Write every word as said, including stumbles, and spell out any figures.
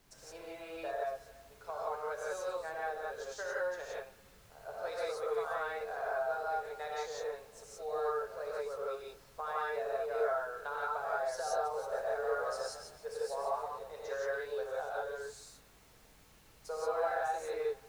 meaning that we call Northwest Louisiana the church, and a place where we find uh, love and connection, support, a place where we find that we are not by ourselves, that everyone is this walk and journey with others. So Lord, I ask you